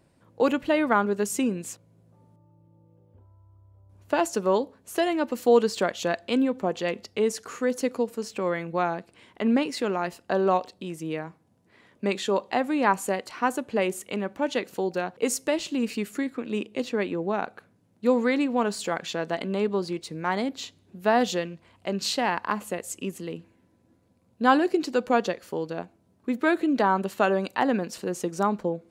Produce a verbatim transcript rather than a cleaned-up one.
or to play around with the scenes. First of all, setting up a folder structure in your project is critical for storing work and makes your life a lot easier. Make sure every asset has a place in a project folder, especially if you frequently iterate your work. You'll really want a structure that enables you to manage, version, and share assets easily. Now look into the project folder. We've broken down the following elements for this example.